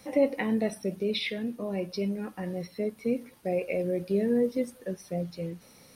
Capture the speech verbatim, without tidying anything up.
Started under sedation or a general anaesthetic by a radiologist or surgeon.